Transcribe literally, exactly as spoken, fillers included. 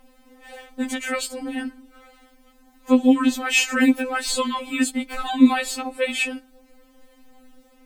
and to trust in him. The Lord is my strength and my song. He has become my salvation.